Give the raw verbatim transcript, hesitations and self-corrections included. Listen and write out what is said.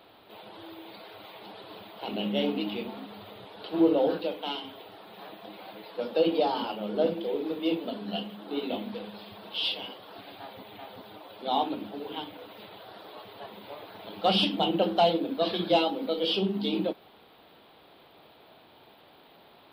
thành ra gây cái chuyện thua lỗ cho ta. Rồi tới già rồi lớn tuổi mới biết mình là đi lòng đường sai. Nhỏ mình hung hăng, mình có sức mạnh trong tay, mình có cái dao, mình có cái súng chỉ trong